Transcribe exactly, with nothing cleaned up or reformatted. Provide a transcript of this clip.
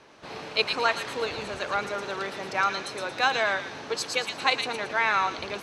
It collects pollutants as it runs over the roof and down into a gutter, which gets piped underground and goes